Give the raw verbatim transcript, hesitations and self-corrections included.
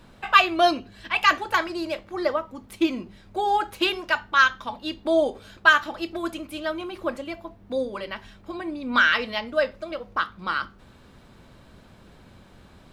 ไปมึงไอ้การพูดจาไม่ดีเนี่ยพูดเลยว่ากูทินกูทินกับปากของอีปูปากของอีปูจริงๆแล้วเนี่ยไม่ควรจะเรียกว่าปูเลยนะเพราะมันมีหมาอยู่ในนั้นด้วยต้องเรียกว่าปากหมา